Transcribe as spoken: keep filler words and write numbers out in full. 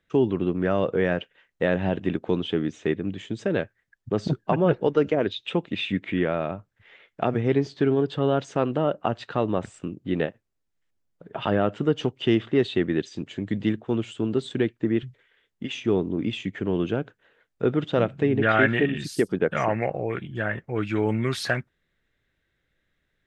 olurdum ya eğer eğer her dili konuşabilseydim. Düşünsene. Nasıl ama o da gerçi çok iş yükü ya. Abi her enstrümanı çalarsan da aç kalmazsın yine. Hayatı da çok keyifli yaşayabilirsin. Çünkü dil konuştuğunda sürekli bir iş yoğunluğu, iş yükün olacak. Öbür tarafta yine keyifle Yani müzik s- yapacaksın. ama o yani o yoğunluğu sen